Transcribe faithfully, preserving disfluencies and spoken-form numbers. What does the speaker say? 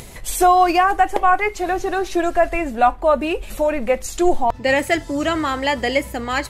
So yeah, that's about it. चलो चलो शुरू करते हैं इस ब्लॉग को अभी, before it gets too hot. दरअसल पूरा मामला दलित समाज